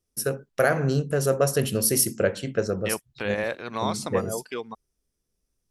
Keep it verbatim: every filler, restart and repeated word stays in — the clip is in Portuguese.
para mim pesa bastante. Não sei se para ti pesa Eu, bastante, né? pre... Como Nossa, que é mano, é o isso? que eu